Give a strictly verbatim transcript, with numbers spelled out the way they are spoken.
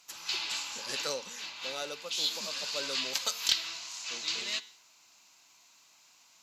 Ito, pangalan pa, Tupac ang kapal na mukha.